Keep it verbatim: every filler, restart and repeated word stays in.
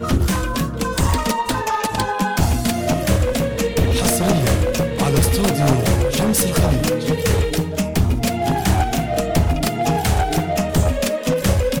حصريا على استوديو شمس الخليج.